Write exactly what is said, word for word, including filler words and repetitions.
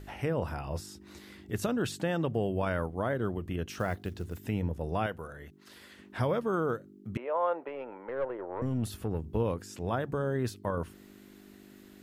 Hale House, it's understandable why a writer would be attracted to the theme of a library. However, beyond being merely rooms full of books, libraries are